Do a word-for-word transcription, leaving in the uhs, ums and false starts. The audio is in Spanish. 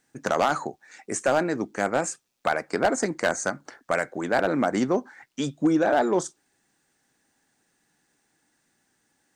trabajo, estaban educadas para quedarse en casa, para cuidar al marido y cuidar a los